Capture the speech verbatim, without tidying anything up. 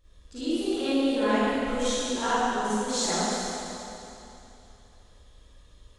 Do you think Amy and I could push you up onto the shelf?